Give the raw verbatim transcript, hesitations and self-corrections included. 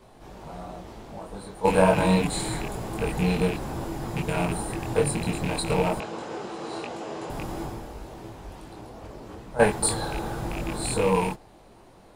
uh, more physical damage if needed. You can have execution extra left. Right, so